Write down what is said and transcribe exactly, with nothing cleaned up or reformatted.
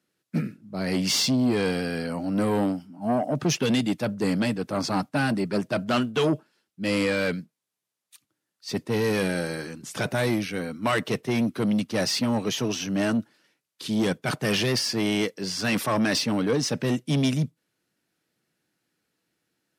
Ben ici, euh, on a, on, on peut se donner des tapes des mains de temps en temps, des belles tapes dans le dos, mais euh, c'était euh, une stratège marketing, communication, ressources humaines qui euh, partageait ces informations-là. Elle s'appelle Émilie